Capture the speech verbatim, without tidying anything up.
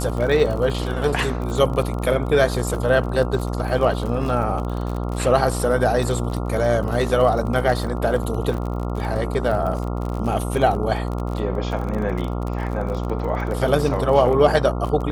سفرية يا باشا، لازم نظبط الكلام كده عشان السفرية بجد تطلع حلوة، عشان انا بصراحة السنة دي عايز اظبط الكلام، عايز اروق على دماغي، عشان انت عارف ضغوط الحياة كده مقفلة على الواحد، يا باشا عنينا ليك، احنا نظبطه احلى فلازم سوا إن تروق. شاء الله. والواحد اخوك